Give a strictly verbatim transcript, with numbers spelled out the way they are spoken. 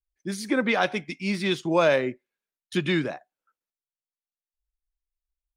This is going to be, I think, the easiest way to do that.